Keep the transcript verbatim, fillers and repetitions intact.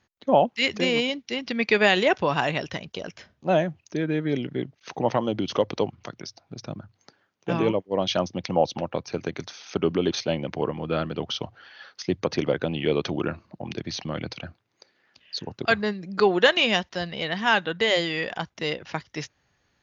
Ja, det, det, är inte, det är inte mycket att välja på här helt enkelt. Nej, det är det vi vill komma fram med budskapet om faktiskt. Det stämmer. Det är en ja. del av vår tjänst med Klimatsmart att helt enkelt fördubbla livslängden på dem och därmed också slippa tillverka nya datorer om det finns möjlighet för det. Så och den goda nyheten i det här då, det är ju att det faktiskt